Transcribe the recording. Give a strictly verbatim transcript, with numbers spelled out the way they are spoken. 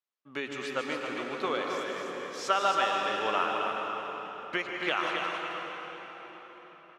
Beh, giustamente dovuto essere. Salamelle volanti. Peccato.